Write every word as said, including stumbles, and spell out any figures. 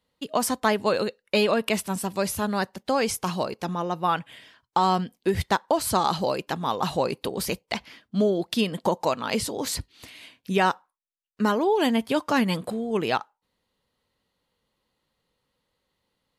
osa tai voi, ei oikeastaan voi sanoa, että toista hoitamalla, vaan um, yhtä osaa hoitamalla hoituu sitten muukin kokonaisuus. Ja mä luulen, että jokainen kuulija